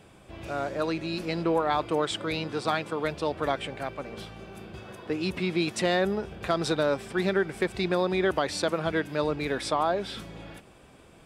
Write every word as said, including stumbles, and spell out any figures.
uh, L E D indoor-outdoor screen designed for rental production companies. The E P V ten comes in a three hundred fifty millimeter by seven hundred millimeter size.